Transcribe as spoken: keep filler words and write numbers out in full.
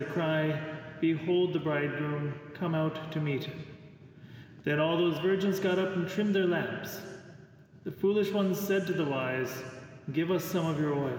cry, "Behold the bridegroom, come out to meet him." Then all those virgins got up and trimmed their lamps. The foolish ones said to the wise, "Give us some of your oil."